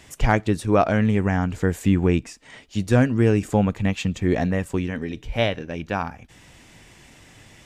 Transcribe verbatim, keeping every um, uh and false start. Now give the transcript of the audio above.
characters who are only around for a few weeks, you don't really form a connection to, and therefore you don't really care that they die.